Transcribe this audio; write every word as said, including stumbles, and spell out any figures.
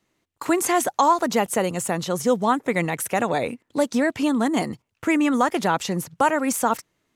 Quince has all the jet-setting essentials you'll want for your next getaway, like European linen, premium luggage options, buttery soft